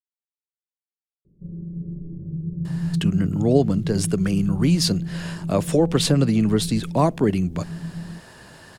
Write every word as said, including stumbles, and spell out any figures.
Student enrollment as the main reason. Uh, four percent of the university's operating budget.